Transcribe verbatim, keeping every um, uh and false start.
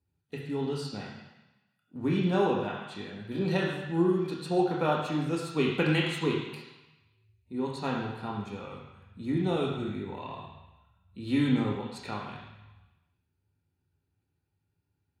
if you're listening. We know about you. We didn't have room to talk about you this week, but next week, your time will come, Joe. You know who you are. You know what's coming.